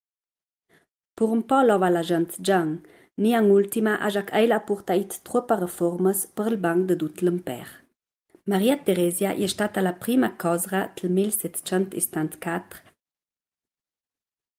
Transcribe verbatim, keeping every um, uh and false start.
Pur un po lova la gent gian, ni an ultima ha giac eila purtait troppa reformas per il banc de dut l'emper. Maria Theresia è stata la prima cosra del millesettecentosettantaquattro